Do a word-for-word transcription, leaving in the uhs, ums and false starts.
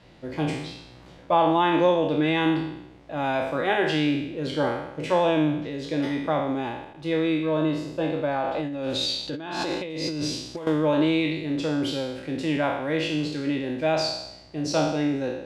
their countries. Bottom line, global demand uh, for energy is growing. Petroleum is going to be problematic. D O E really needs to think about, in those domestic cases, what do we really need in terms of continued operations? Do we need to invest in something that